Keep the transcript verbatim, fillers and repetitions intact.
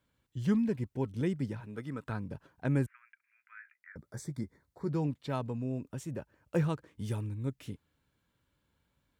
ꯌꯨꯝꯗꯒꯤ ꯄꯣꯠ ꯂꯩꯕ ꯌꯥꯍꯟꯕꯒꯤ ꯃꯇꯥꯡꯗ ꯑꯦꯃꯥꯖꯣꯟ ꯃꯣꯕꯥꯏꯜ ꯑꯦꯞ ꯑꯁꯤꯒꯤ ꯈꯨꯗꯣꯡꯆꯥꯕ ꯃꯑꯣꯡ ꯑꯁꯤꯗ ꯑꯩꯍꯥꯛ ꯌꯥꯝꯅ ꯉꯛꯈꯤ ꯫